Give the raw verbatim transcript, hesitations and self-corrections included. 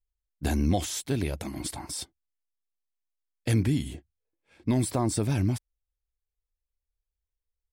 Den måste leda någonstans. En by. Någonstans att värma.